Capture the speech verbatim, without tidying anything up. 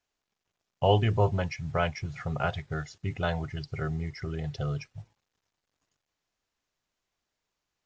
All the above-mentioned branches from Atakar speak languages that are mutually intelligible.